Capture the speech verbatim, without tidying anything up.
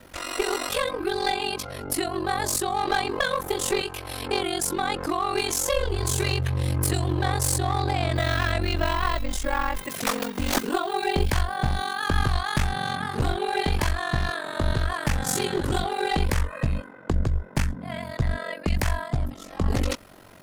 You can relate to my soul, my mouth and shriek. It is my core resilience stream to my soul, and I revive and strive to feel the glory. Ah, glory. Ah, sing glory.